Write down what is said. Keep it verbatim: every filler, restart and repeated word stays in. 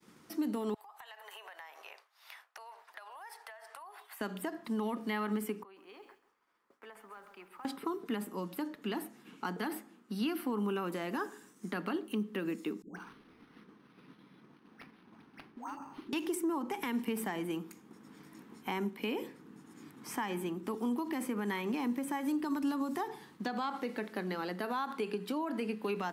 इसमें दोनों को अलग नहीं बनाएंगे। तो W H does do, subject note never में से कोई एक प्लस वर्ब की first form plus object plus others, ये फॉर्मूला हो जाएगा डबल इंट्रोगेटिव। एक इसमें होते हैं एम्फेसाइजिंग, एम्फेसाइजिंग तो उनको कैसे बनाएंगे? एम्फेसाइजिंग का मतलब होता है दबाव पे कट करने वाला, दबाव देके जोर देके कोई बात